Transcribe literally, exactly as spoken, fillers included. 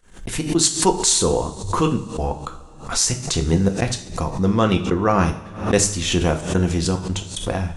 If he was footsore, couldn't walk, I sent him in the letter, got the money to write, lest he should have none of his own to spare.